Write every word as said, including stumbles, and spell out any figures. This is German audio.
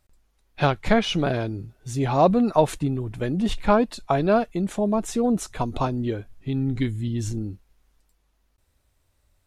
Herr Cashman, Sie haben auf die Notwendigkeit einer Informationskampagne hingewiesen.